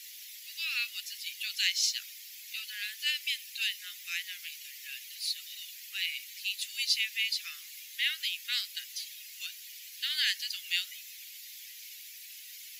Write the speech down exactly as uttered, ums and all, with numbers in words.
不过啊，我自己就在想，有的人在面对 non-binary 的人的时候，会提出一些非常没有礼貌的提问。当然，这种没有礼